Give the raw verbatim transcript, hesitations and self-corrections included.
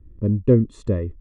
then don't stay.